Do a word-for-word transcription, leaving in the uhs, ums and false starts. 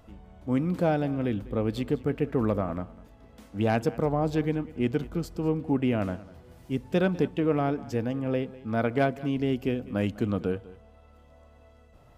മുൻകാലങ്ങളിൽ പ്രവചിക്കപ്പെട്ടിട്ടുള്ളതാണ്. വ്യാജപ്രവാചകനും എതിർക്രിസ്തുവും കൂടിയാണ് ഇത്തരം തെറ്റുകളാൽ ജനങ്ങളെ നരകാഗ്നിയിലേക്ക് നയിക്കുന്നത്.